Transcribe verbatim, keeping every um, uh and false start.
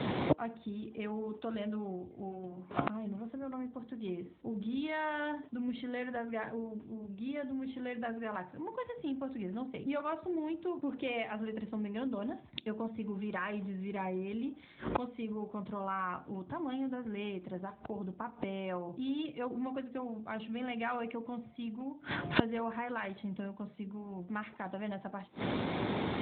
Aqui eu tô lendo o, o... Ai, não vou saber o nome em português. O Guia do Mochileiro das Ga... o, o Guia do Mochileiro das Galáxias. Uma coisa assim em português, não sei. E eu gosto muito porque as letras são bem grandonas. Eu consigo virar e desvirar ele. Consigo controlar o tamanho das letras, a cor do papel. E eu, uma coisa que eu acho bem legal é que eu consigo fazer o highlight. Então eu consigo marcar, tá vendo essa parte?